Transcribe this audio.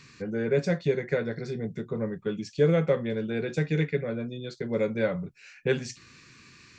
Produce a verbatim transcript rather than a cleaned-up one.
El de derecha quiere que haya crecimiento económico. El de izquierda también. El de derecha quiere que no haya niños que mueran de hambre. El de